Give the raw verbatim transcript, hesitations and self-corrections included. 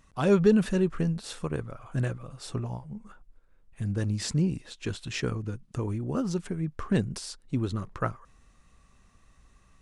I have been a fairy prince forever and ever so long." And then he sneezed, just to show that though he was a fairy prince, he was not proud.